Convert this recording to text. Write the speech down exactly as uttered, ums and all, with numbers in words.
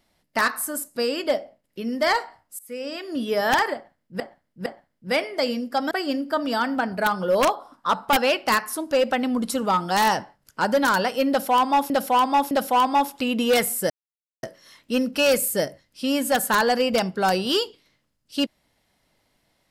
taxes paid in the same year when the income income earn பண்றாங்களோ அப்பவே taxum pay பண்ணி முடிச்சிருவாங்க. அதனால in the form of in the form of in the form of T D S. In case he is a salaried employee, he